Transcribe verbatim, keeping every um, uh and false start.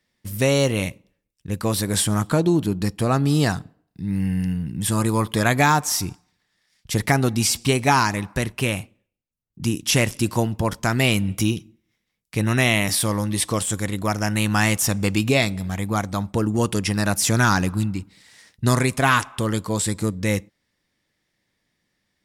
vere le cose che sono accadute, ho detto la mia, mm, mi sono rivolto ai ragazzi cercando di spiegare il perché di certi comportamenti, che non è solo un discorso che riguarda Neema Ezza e Baby Gang, ma riguarda un po' il vuoto generazionale, quindi non ritratto le cose che ho detto.